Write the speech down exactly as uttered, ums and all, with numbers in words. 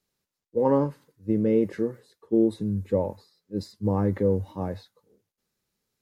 One of the major schools in Jos is Mygil High School.